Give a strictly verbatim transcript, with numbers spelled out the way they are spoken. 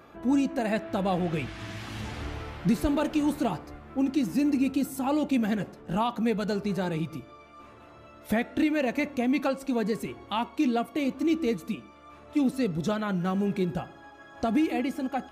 पूरी तरह तबाह हो गई। दिसंबर की उस रात उनकी जिंदगी की सालों की मेहनत राख में बदलती जा रही थी। फैक्ट्री में रखे केमिकल्स की वजह से आग की लपटें इतनी तेज थी कि उसे बुझाना नामुमकिन था। तभी एडिसन का